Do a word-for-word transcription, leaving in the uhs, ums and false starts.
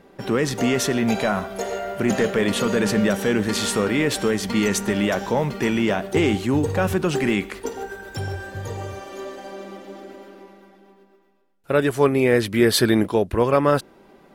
Το ες μπι ες Ελληνικά. Βρείτε περισσότερες ενδιαφέρουσες ιστορίες στο sbs.com.au κάθετος Greek. Ραδιοφωνία ες μπι ες ελληνικό πρόγραμμα.